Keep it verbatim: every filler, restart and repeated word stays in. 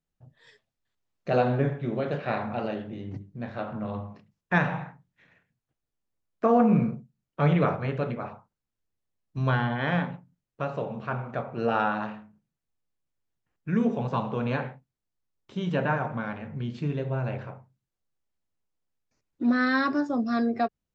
กำลังนึกอยู่ว่าจะถามอะไรดีนะครับเนาะอ่ะต้นเอางี้ดีกว่าไม่ใช่ต้นดีกว่าหมาผสมพันธุ์กับลาลูกของสองตัวเนี้ยที่จะได้ออกมาเนี่ยมีชื่อเรียกว่าอะไรครับม้าผสมพันธุ์กับ